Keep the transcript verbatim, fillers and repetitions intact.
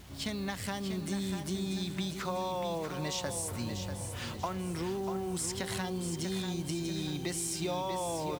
که نخندیدی بیکار نشستی، آن روز که خندیدی بسیار